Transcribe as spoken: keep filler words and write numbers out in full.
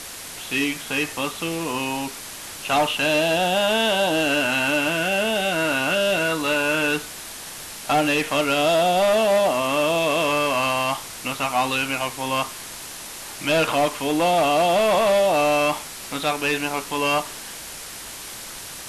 פסיק סייף פסוק שלשלס הנפרה נוסח א' מרחק כפולה מרחק כפולה נוסח ב' מרחק כפולה